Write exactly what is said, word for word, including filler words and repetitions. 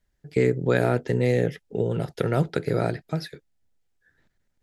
que pueda tener un astronauta que va al espacio.